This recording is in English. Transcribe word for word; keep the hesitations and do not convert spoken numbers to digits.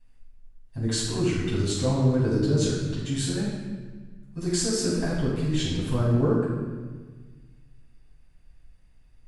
An exposure to the strong wind of the desert, did you say? With excessive application to fine work?